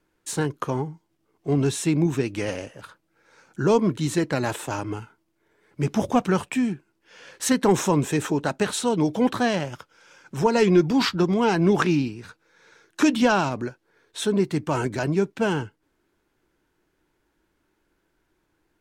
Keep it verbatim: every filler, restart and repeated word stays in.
Cinq ans, on ne s'émouvait guère. L'homme disait à la femme « Mais pourquoi pleures-tu? Cet enfant ne fait faute à personne, au contraire. Voilà une bouche de moins à nourrir. Que diable! Ce n'était pas un gagne-pain. »